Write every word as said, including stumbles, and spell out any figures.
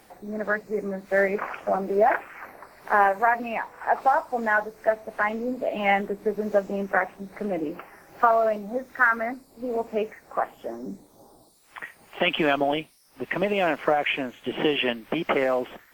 University of Missouri, Columbia. Uh, Rodney Uphoff will now discuss the findings and decisions of the Infractions Committee. Following his comments, he will take questions. Thank you, Emily. The Committee on Infractions decision details